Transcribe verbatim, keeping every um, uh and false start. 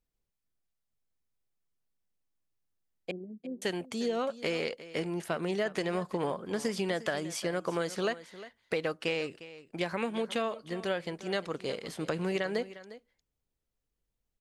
En ese sentido, eh, en mi familia tenemos como, no sé si una tradición o cómo decirle, pero que viajamos mucho dentro de Argentina porque es un país muy grande